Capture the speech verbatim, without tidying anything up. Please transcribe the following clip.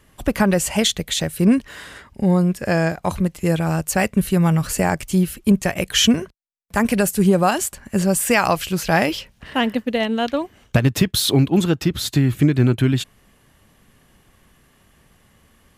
auch bekannt als Hashtag-Chefin und äh, auch mit ihrer zweiten Firma noch sehr aktiv, Interaction. Danke, dass du hier warst. Es war sehr aufschlussreich. Danke für die Einladung. Deine Tipps und unsere Tipps, die findet ihr natürlich